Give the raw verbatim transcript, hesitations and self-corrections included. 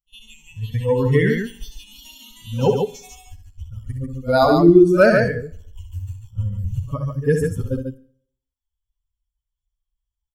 Anything over here? Nope. Nothing of the value is there. I, mean, I guess it's a bit.